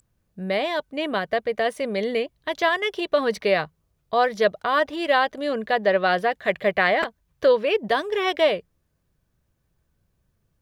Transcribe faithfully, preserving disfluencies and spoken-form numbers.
मैं अपने माता पिता से मिलने अचानक ही पहुँच गया और जब आधी रात में उनका दरवाज़ा खटखटाया तो वे दंग रह गए।